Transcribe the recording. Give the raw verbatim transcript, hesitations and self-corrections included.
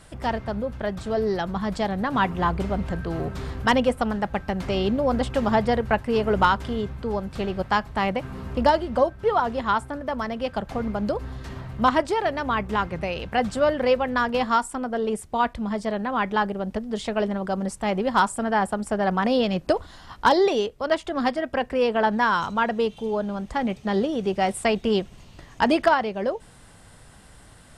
ಕರೆತಂದು ಪ್ರಜ್ವಲ್ ಮಹಜರನ್ನ ಮಾಡಲಾಗಿರುವಂತದ್ದು. ಮನೆಗೆ ಸಂಬಂಧಪಟ್ಟಂತೆ ಇನ್ನೂ ಒಂದಷ್ಟು ಮಹಜರ್ ಪ್ರಕ್ರಿಯೆಗಳು ಬಾಕಿ ಇತ್ತು ಅಂತ ಹೇಳಿ ಗೊತ್ತಾಗ್ತಾ ಇದೆ. ಹೀಗಾಗಿ ಗೌಪ್ಯವಾಗಿ ಹಾಸನದ ಮನೆಗೆ ಕರ್ಕೊಂಡು ಬಂದು ಮಹಜರನ್ನ ಮಾಡಲಾಗಿದೆ. ಪ್ರಜ್ವಲ್ ರೇವಣ್ಣಗೆ ಹಾಸನದಲ್ಲಿ ಸ್ಪಾಟ್ ಮಹಜರನ್ನ ಮಾಡಲಾಗಿರುವಂತದ್ದು ದೃಶ್ಯಗಳನ್ನು ನಾವು ಗಮನಿಸ್ತಾ ಇದ್ದೀವಿ. ಹಾಸನದ ಸಂಸದರ ಮನೆ ಏನಿತ್ತು ಅಲ್ಲಿ ಒಂದಷ್ಟು ಮಹಜರ್ ಪ್ರಕ್ರಿಯೆಗಳನ್ನ ಮಾಡಬೇಕು ಅನ್ನುವಂಥ ನಿಟ್ಟಿನಲ್ಲಿ ಇದೀಗ ಎಸ್ಐಟಿ ಅಧಿಕಾರಿಗಳು